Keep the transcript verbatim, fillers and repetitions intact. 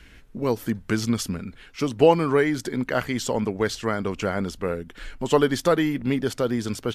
wealthy businessman. She was born and raised in Kagiso on the West Rand of Johannesburg. Motsoaledi studied media studies and special